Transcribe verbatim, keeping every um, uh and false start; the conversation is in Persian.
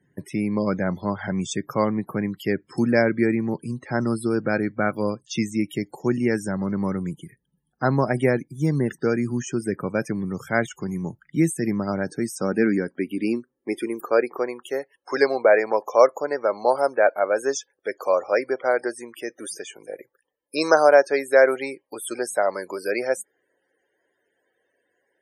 ما آدم ها همیشه کار میکنیم که پول در بیاریم و این تنازع برای بقا چیزیه که کلی از زمان ما رو میگیره. اما اگر یه مقداری هوش و ذکاوتمون رو خرج کنیم و یه سری مهارت‌های ساده رو یاد بگیریم، میتونیم کاری کنیم که پولمون برای ما کار کنه و ما هم در عوضش به کارهایی بپردازیم که دوستشون داریم. این مهارت‌های ضروری اصول سرمایه‌گذاری هست.